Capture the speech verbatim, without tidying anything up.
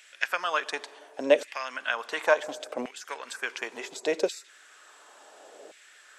If I'm elected in the next Parliament, I will take actions to promote Scotland's fair trade nation status.